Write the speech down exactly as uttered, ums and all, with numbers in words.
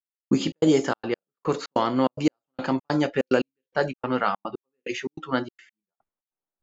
Wikipedia Italia lo scorso anno ha avviato una campagna per la libertà di panorama dopo aver ricevuto una diffida.